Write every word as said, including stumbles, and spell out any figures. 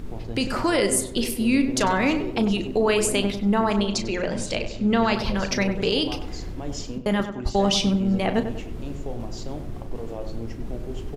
Because if you don't, and you always think, no, I need to be realistic, no, I cannot dream big, then of course you'll never